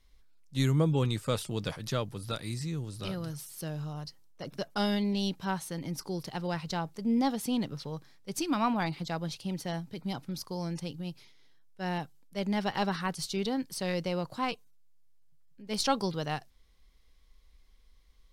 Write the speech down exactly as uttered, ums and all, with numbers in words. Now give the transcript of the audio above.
Do you remember when you first wore the hijab? Was that easy or was that? It was so hard. Like the only person in school to ever wear hijab. They'd never seen it before. They'd seen my mum wearing hijab when she came to pick me up from school and take me, but they'd never ever had a student. So they were quite, they struggled with it.